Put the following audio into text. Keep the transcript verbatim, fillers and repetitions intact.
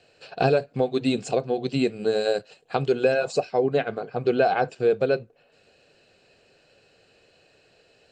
اهلك موجودين، صحابك موجودين، آه، الحمد لله في صحه ونعمه، الحمد لله قاعد في بلد.